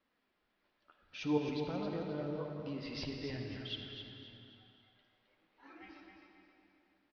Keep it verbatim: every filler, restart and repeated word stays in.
Su obispado había durado diecisiete años.